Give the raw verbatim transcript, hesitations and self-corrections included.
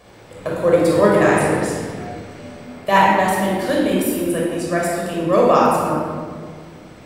According to organizers, that investment could make scenes like these rice-cooking robots more